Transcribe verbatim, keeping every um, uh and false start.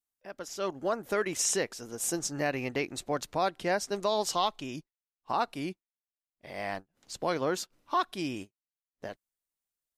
Episode one thirty-six of the Cincinnati and Dayton Sports Podcast involves hockey, hockey, and, spoilers, hockey. That